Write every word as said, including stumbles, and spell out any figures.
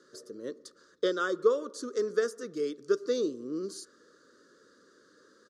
Testament, and I go to investigate the things